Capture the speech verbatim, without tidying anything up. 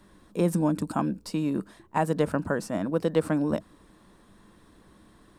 is going to come to you as a different person with a different lip.